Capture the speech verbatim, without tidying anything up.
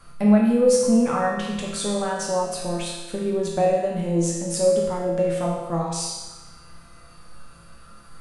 And when he was clean armed, he took Sir Lancelot's horse, for he was better than his, and so departed they from the cross.